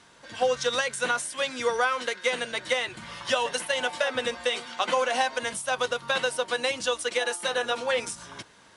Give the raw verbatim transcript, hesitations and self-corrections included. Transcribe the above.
Hold your legs and I swing you around again and again. Yo, this ain't a feminine thing. I'll go to heaven and sever the feathers of an angel to get a set of them wings.